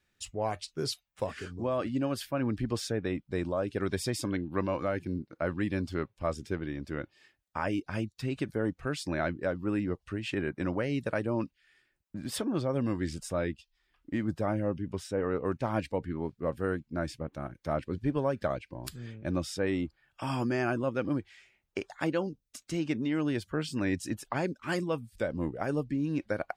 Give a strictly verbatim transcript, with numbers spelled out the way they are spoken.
watch this fucking movie. Well, you know what's funny? When people say they, they like it or they say something remote, I can I read into it, positivity into it. I, I take it very personally. I, I really appreciate it in a way that I don't. Some of those other movies, it's like with Die Hard, people say, or, or Dodgeball, people are very nice about die, Dodgeball. People like Dodgeball, mm. and they'll say, "Oh man, I love that movie." I don't take it nearly as personally. It's it's I I love that movie. I love being that